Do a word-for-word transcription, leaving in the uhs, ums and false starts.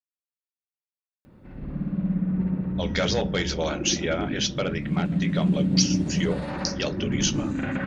El cas del País Valencià és paradigmàtic amb la construcció i el turisme.